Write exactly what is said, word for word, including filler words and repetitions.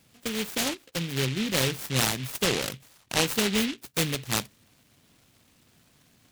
for yourself in your Lido Slime store, also linked in the top